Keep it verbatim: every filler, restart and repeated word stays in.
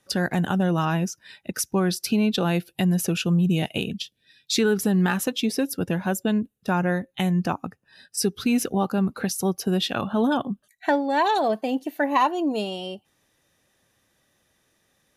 and Other Lies explores teenage life in the social media age. She lives in Massachusetts with her husband, daughter, and dog. So please welcome Crystal to the show. Hello. Hello. Thank you for having me.